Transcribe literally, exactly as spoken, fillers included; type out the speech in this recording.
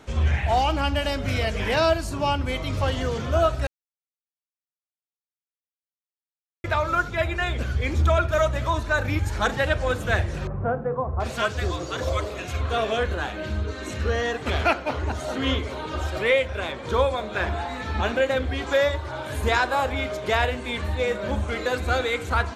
on one hundred M B, and here's one waiting for you. Look. Download किया कि नहीं? Install करो, देखो उसका रीच हर जगह पहुंचता है। सर देखो हर शॉट देखो हर shot cover drive, square cut, sweet, straight drive, जो मांगता है। one hundred M B पे ज्यादा रीच गारंटीड। फेसबुक, ट्विटर सब एक साथ